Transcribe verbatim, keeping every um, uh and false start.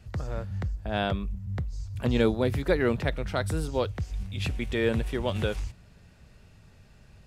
Uh-huh. Um, and you know, if you've got your own techno tracks, this is what you should be doing if you're wanting to